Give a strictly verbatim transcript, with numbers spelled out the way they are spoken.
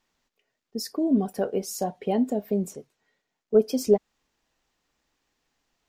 The school motto is "Sapienta Vincit", which is Latin.